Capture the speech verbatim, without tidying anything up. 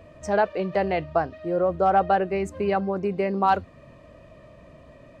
झड़प इंटरनेट बंद, यूरोप दौरा पर गए पीएम मोदी डेनमार्क